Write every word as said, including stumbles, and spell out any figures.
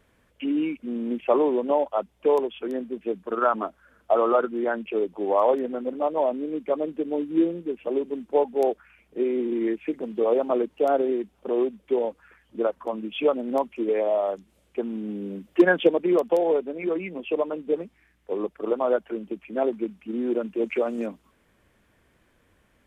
y mi saludo, ¿no?, a todos los oyentes del programa a lo largo y ancho de Cuba. Oye, mi hermano, anímicamente muy bien, de salud un poco, eh, sí, con todavía malestar, eh, producto de las condiciones, ¿no?, que, uh, que um, tienen sometido a todos detenidos y no solamente a mí, por los problemas gastrointestinales que adquirí durante ocho años